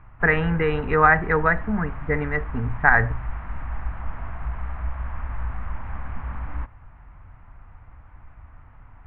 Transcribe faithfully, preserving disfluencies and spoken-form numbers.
prendem. Eu, eu gosto muito de anime assim, sabe?